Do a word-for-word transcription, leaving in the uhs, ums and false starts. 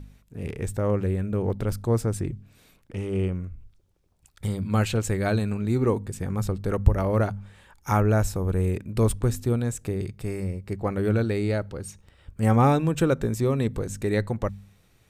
eh, he estado leyendo otras cosas y eh, eh, Marshall Segal en un libro que se llama Soltero por Ahora habla sobre dos cuestiones que, que, que cuando yo las leía pues me llamaban mucho la atención y pues quería compartir